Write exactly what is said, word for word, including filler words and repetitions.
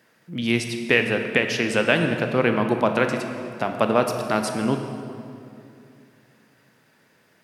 Есть пять-шесть заданий, на которые могу потратить там, по двадцать-пятнадцать минут.